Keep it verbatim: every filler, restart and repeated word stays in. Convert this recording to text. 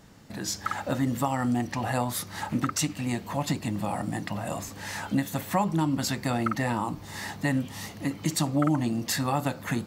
of environmental health, and particularly aquatic environmental health. And if the frog numbers are going down, then it's a warning to other creatures